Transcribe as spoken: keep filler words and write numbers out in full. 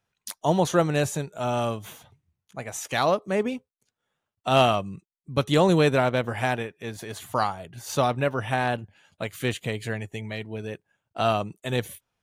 almost reminiscent of like a scallop, maybe. Um, but the only way that I've ever had it is is fried. So I've never had like fish cakes or anything made with it. Um, and if